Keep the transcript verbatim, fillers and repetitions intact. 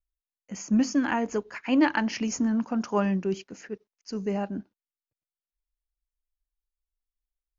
Es müssen also keine anschließenden Kontrollen durchgeführt zu werden.